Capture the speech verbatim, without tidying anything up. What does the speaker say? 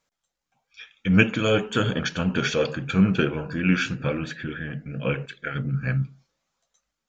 Im Mittelalter entstand der starke Turm der evangelischen Pauluskirche in Alt-Erbenheim.